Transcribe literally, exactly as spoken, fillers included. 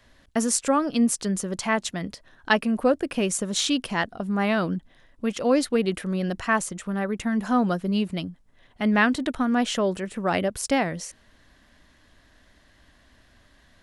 As a strong instance of attachment, I can quote the case of a she-cat of my own, which always waited for me in the passage when I returned home of an evening, and mounted upon my shoulder to ride upstairs.